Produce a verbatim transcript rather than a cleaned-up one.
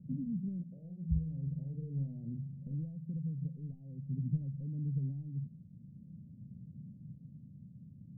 We can just win all the panels all day long, and we all sit up here for eight hours, so we can kind of, and then there's a line just